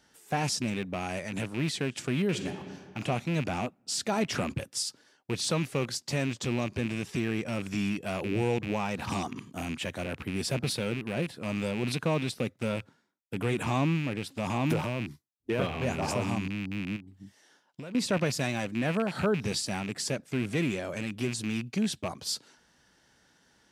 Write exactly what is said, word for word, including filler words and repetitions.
fascinated by and have researched for years now. I'm talking about sky trumpets, which some folks tend to lump into the theory of the uh, worldwide hum. Um, check out our previous episode, right? On the, what is it called? Just like the the great hum, or just the hum? The hum. Yeah, the, yeah, the just hum. the hum. Let me start by saying I've never heard this sound except through video, and it gives me goosebumps.